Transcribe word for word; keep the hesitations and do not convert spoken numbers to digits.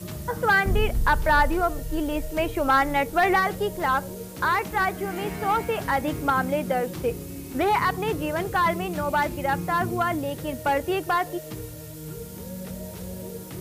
Most wanted अपराधियों की list में शुमार नटवरलाल के खिलाफ आठ राज्यों में सौ से अधिक मामले दर्ज थे। वह अपने जीवन काल में नौ बार गिरफ्तार हुआ, लेकिन पड़ती एक बार की